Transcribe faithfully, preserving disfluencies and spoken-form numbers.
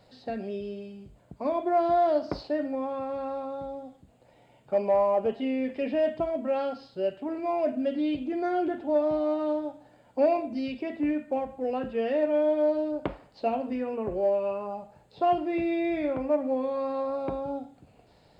Samy, embrasse-moi. Comment veux-tu que je t'embrasse? Tout le monde me dit du mal de toi. On me dit que tu portes pour la guerre. Salvire le roi, salvire le roi.